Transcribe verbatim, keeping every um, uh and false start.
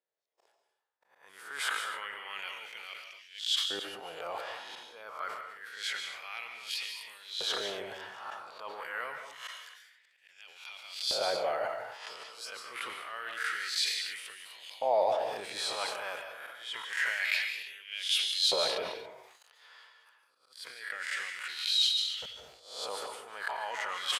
And your fish are going to want to open up the screen window. Yeah, by your fish are in the bottom left-hand corner of the screen, double arrow, and that will pop out the sidebar. So that proton already creates safety for you all, and if you select that single track, your mix will be selected. Let's make our drum piece. So we'll make all drums.